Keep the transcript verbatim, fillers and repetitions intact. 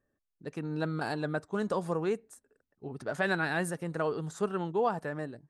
لكن لما لما تكون انت اوفر ويت وبتبقى فعلا عايزك، انت لو مصر من جوه هتعملها.